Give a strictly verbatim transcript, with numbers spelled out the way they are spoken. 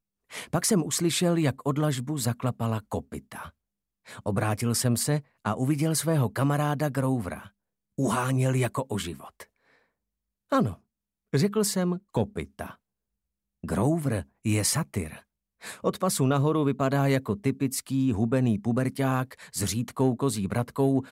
Pak jsem uslyšel, jak od dlažbu zaklapala kopyta. Obrátil jsem se a uviděl svého kamaráda Grovera. Uháněl jako o život. Ano, řekl jsem kopyta. Grover je satyr. Od pasu nahoru vypadá jako typický hubený puberťák s řídkou kozí vratkou